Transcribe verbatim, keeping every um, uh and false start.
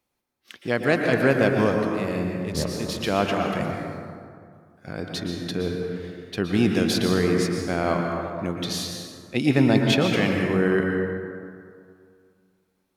Yeah, I've read I've read that book, and it's it's jaw-dropping, uh, to to to read those stories about, you know, just even, like, children who were